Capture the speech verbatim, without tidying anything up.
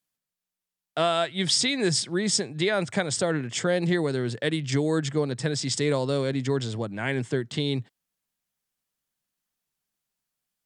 Uh, you've seen this recent. Deion's kind of started a trend here, whether it was Eddie George going to Tennessee State, although Eddie George is what nine and thirteen.